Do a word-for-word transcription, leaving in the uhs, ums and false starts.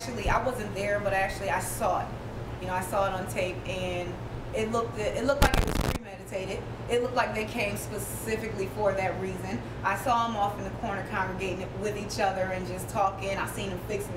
Actually, I wasn't there, but actually I saw it. You know, I saw it on tape, and it looked it looked like it was premeditated. It looked like they came specifically for that reason. I saw them off in the corner congregating with each other and just talking. I seen them fixing